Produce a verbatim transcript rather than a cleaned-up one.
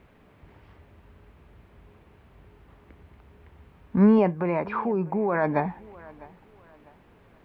Нет, блядь, хуй города.